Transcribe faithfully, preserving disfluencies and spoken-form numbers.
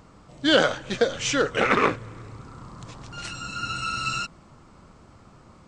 Yeah, yeah, sure.